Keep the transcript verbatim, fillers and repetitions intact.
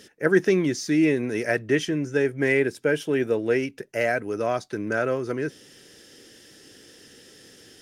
everything you see in the additions they've made, especially the late ad with Austin Meadows. I mean, it's